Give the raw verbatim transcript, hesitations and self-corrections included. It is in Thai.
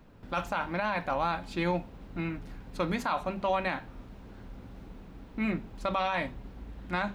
รักษาไม่ได้แต่ว่าชิลอืมส่วนพี่สาวคนโตเนี่ยอืมสบายนะ